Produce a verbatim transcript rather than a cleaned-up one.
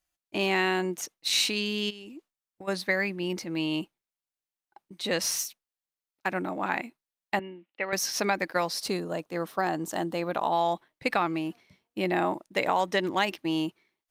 and she was very mean to me, just I don't know why. And there was some other girls too, like, they were friends, and they would all pick on me, you know? They all didn't like me,